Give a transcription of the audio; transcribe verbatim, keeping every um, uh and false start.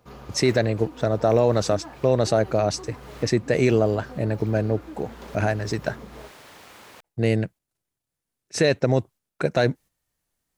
Siitä niin kuin sanotaan lounasas, lounasaikaa asti ja sitten illalla ennen kuin menen nukkuu, vähän ennen sitä. Niin se, että mut, tai